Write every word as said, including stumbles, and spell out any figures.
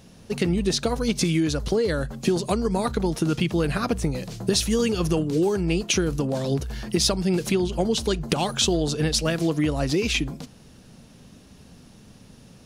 Like a new discovery to you as a player feels unremarkable to the people inhabiting it. This feeling of the worn nature of the world is something that feels almost like Dark Souls in its level of realization.